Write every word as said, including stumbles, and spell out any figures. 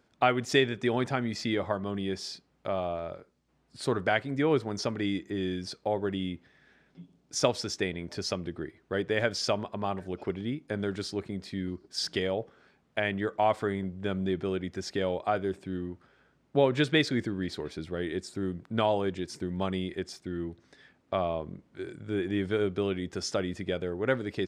I would say that the only time you see a harmonious uh, sort of backing deal is when somebody is already self-sustaining to some degree, right? They have some amount of liquidity and they're just looking to scale, and you're offering them the ability to scale either through, well, just basically through resources, right? It's through knowledge, it's through money, it's through um, the, the ability to study together, whatever the case